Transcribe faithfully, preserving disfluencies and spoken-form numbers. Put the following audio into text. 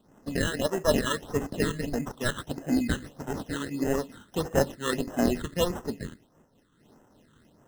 and everybody actually came in and suggested who next to the steering wheel to frustrated fools opposed to me.